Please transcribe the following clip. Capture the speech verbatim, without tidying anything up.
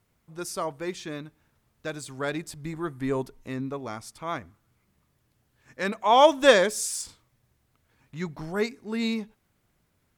the salvation that is ready to be revealed in the last time. In all this, you greatly